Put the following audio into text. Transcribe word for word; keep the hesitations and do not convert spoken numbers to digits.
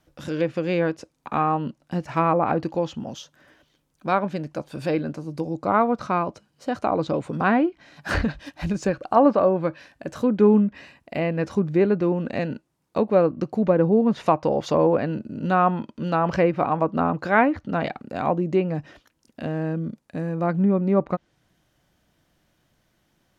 gerefereerd aan het halen uit de kosmos. Waarom vind ik dat vervelend dat het door elkaar wordt gehaald? Het zegt alles over mij. En het zegt alles over het goed doen en het goed willen doen. En ook wel de koe bij de horens vatten of zo. En naam, naam geven aan wat naam krijgt. Nou ja, al die dingen um, uh, waar ik nu opnieuw op kan.